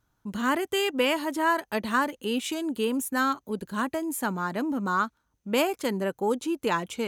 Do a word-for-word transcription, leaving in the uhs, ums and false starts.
ભારતે બે હજાર અઢાર એશિયન ગેમ્સના ઉદ્ઘાટન સમારંભમાં બે ચંદ્રકો જીત્યા છે.